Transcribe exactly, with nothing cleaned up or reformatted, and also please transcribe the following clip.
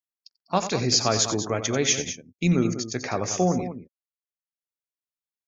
After his high school graduation, he moved to California.